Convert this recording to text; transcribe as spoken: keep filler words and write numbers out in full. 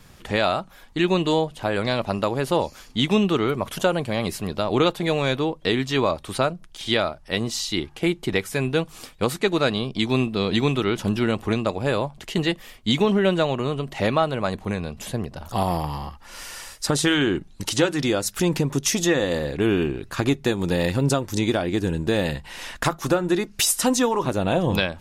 돼야 일 군도 잘 영향을 받는다고 해서 이 군도를 막 투자하는 경향이 있습니다. 올해 같은 경우에도 엘지와 두산, 기아, 엔씨, 케이티, 넥센 등 여섯 개 구단이 이 군도, 이 군도를 전주훈련을 보낸다고 해요. 특히 이제 이 군 훈련장으로는 좀 대만을 많이 보내는 추세입니다. 아, 사실 기자들이야 스프링 캠프 취재를 가기 때문에 현장 분위기를 알게 되는데 각 구단들이 비슷한 지역으로 가잖아요. 네.